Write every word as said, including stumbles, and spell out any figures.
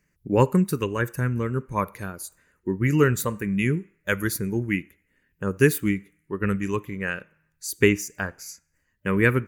Welcome to the Lifetime Learner Podcast, where we learn something new every single week. Now this week, we're going to be looking at SpaceX. Now we have a